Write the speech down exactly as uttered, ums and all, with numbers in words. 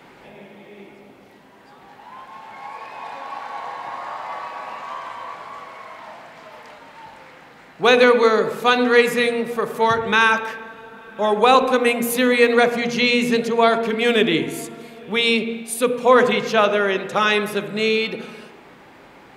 Whether we're fundraising for Fort Mac or welcoming Syrian refugees into our communities, we support each other in times of need